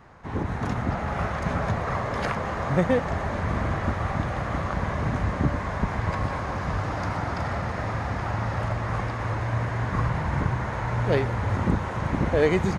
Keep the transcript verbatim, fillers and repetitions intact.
Hey, hey, get this.